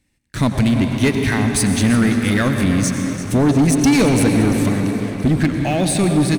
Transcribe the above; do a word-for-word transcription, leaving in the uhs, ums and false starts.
company to get comps and generate A R Vs for these deals that you're finding. But you can also use it